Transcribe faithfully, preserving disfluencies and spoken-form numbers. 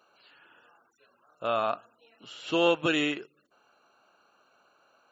uh, sobre